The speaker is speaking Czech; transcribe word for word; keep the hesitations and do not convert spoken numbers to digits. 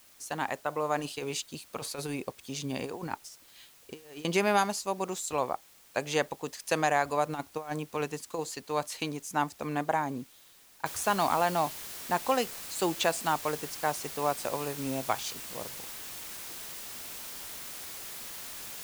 se na etablovaných jevištích prosazují obtížně i u nás. Jenže my máme svobodu slova, takže pokud chceme reagovat na aktuální politickou situaci, nic nám v tom nebrání. Aksano, Aleno, nakolik současná politická situace ovlivňuje vaši tvorbu?